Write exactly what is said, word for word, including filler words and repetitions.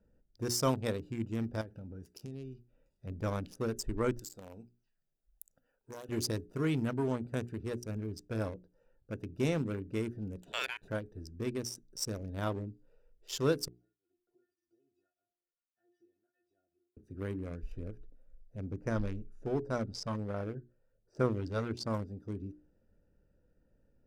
This song had a huge impact on both Kenny and Don Schlitz, who wrote the song. Rogers had three number one country hits under his belt, but The Gambler gave him the track to his biggest selling album. Schlitz The Graveyard Shift and become a full-time songwriter. Some of his other songs include